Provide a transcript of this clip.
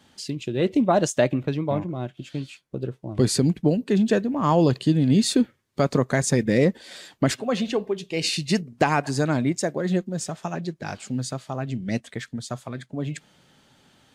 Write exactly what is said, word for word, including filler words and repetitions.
sentido. E aí tem várias técnicas de inbound ah. marketing que a gente poderia falar. Pois isso é muito bom, porque a gente já deu uma aula aqui no início para trocar essa ideia, mas como a gente é um podcast de dados e analytics, agora a gente vai começar a falar de dados, começar a falar de métricas, começar a falar de como a gente